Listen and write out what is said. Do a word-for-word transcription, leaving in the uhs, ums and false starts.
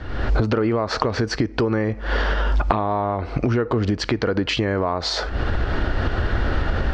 Zdraví vás klasicky Tony a už jako vždycky tradičně vás